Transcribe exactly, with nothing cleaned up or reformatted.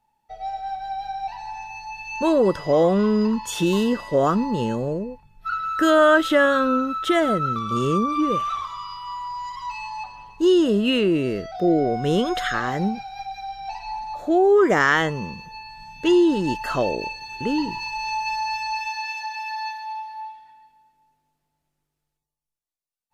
牧童骑黄牛，歌声振林樾。意欲捕鸣蝉，忽然闭口立。